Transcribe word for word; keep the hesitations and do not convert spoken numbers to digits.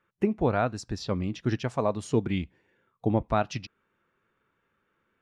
temporada especialmente, que eu já tinha falado sobre como a parte de